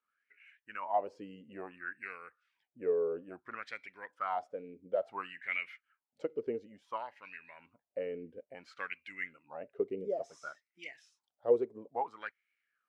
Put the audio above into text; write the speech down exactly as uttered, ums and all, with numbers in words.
you know, obviously you're you're you're you're you're pretty much had to grow up fast, and that's where you kind of took the things that you saw from your mom and and started doing them, right? Cooking and yes. stuff like that. Yes. How was it? What was it like